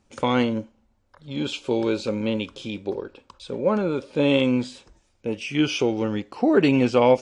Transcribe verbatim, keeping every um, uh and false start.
find useful is a mini keyboard. So one of the things that's useful when recording is all